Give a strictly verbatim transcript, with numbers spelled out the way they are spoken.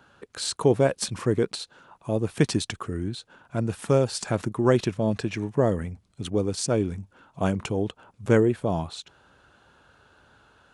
Corvettes and frigates are the fittest to cruise, and the first have the great advantage of rowing as well as sailing, I am told, very fast.